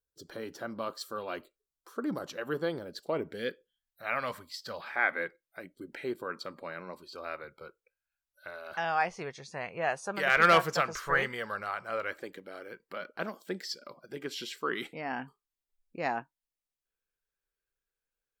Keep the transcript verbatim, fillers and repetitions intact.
to pay ten bucks for like pretty much everything, and it's quite a bit. And I don't know if we still have it. I we paid for it at some point. I don't know if we still have it, but uh, oh, I see what you're saying. Yeah, some of yeah. I don't know if it's on premium free. or not. Now that I think about it, but I don't think so. I think it's just free. Yeah, yeah.